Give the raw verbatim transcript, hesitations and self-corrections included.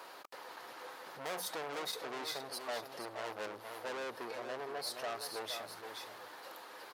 Most English editions of the novel follow the anonymous translation.